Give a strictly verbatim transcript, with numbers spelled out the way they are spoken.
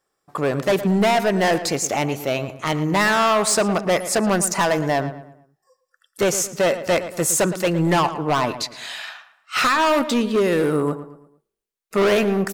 room. They've never noticed anything, and now someone that someone's telling them this that, that there's something not right. How do you bring